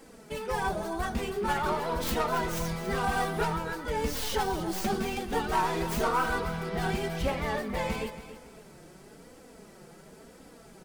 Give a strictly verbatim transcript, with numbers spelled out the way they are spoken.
I make my own choice. Now I run this show, so leave the lights on. No, you can't make